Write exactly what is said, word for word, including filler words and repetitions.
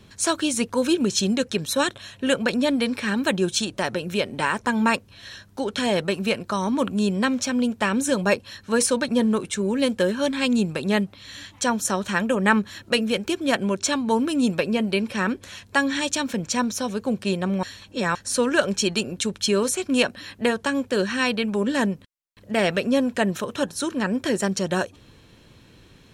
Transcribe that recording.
Sau khi dịch cô vít mười chín được kiểm soát, lượng bệnh nhân đến khám và điều trị tại bệnh viện đã tăng mạnh. Cụ thể, bệnh viện có một nghìn năm trăm lẻ tám giường bệnh với số bệnh nhân nội trú lên tới hơn hai nghìn bệnh nhân. Trong sáu tháng đầu năm, bệnh viện tiếp nhận một trăm bốn mươi nghìn bệnh nhân đến khám, tăng hai trăm phần trăm so với cùng kỳ năm ngoái. Số lượng chỉ định chụp chiếu xét nghiệm đều tăng từ hai đến bốn lần, để bệnh nhân cần phẫu thuật rút ngắn thời gian chờ đợi.